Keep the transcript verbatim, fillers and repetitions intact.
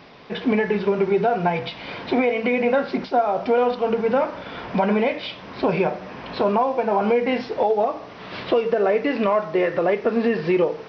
Next minute is going to be the night. So we are indicating that six uh, twelve hours is going to be the one minute. So here, so now when the one minute is over, so if the light is not there, the light percentage is zero.